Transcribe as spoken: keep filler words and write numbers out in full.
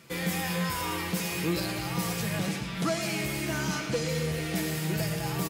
Let it all just rain on me. Let it all